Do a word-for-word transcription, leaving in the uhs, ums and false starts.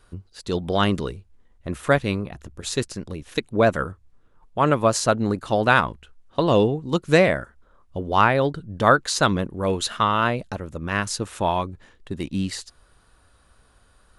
still blindly, and fretting at the persistently thick weather, one of us suddenly called out, "Hello, look there!" A wild, dark summit rose high out of the mass of fog to the east.